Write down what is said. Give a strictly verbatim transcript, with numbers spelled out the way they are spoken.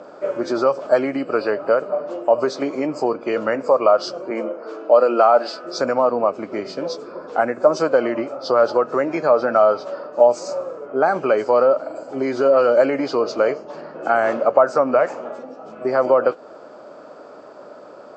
which is of L E D projector, obviously in four K, meant for large screen or a large cinema room applications. And it comes with L E D, so has got twenty thousand hours of lamp life or a laser uh, L E D source life. And apart from that, they have got a